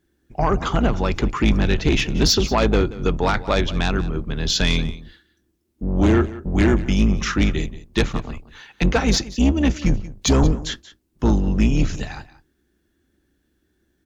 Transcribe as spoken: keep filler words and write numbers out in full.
are kind of like a premeditation. This is why the, the Black Lives Matter movement is saying we're we're being treated differently. And guys, even if you don't believe that,